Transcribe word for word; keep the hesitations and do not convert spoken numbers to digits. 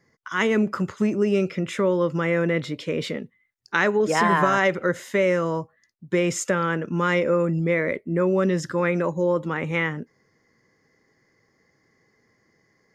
I am completely in control of my own education. I will yeah. survive or fail based on my own merit. No one is going to hold my hand.